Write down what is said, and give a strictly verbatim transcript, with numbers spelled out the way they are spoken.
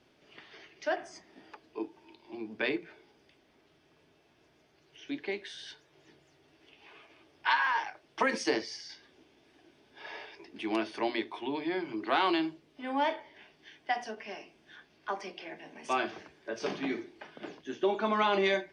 Toots? Oh, babe? Sweet cakes? Ah, princess! Do you want to throw me a clue here? I'm drowning. You know what? That's okay. I'll take care of it myself. Fine. That's up to you. Just don't come around here